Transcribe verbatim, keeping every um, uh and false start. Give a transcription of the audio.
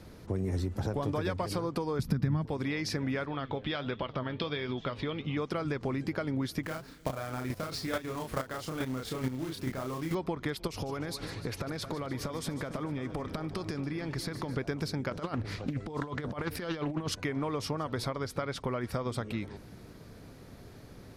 Cuando haya pasado todo este tema, podríais enviar una copia al Departamento de Educación y otra al de Política Lingüística para analizar si hay o no fracaso en la inmersión lingüística. Lo digo porque estos jóvenes están escolarizados en Cataluña y por tanto tendrían que ser competentes en catalán. Y por lo que parece hay algunos que no lo son a pesar de estar escolarizados aquí.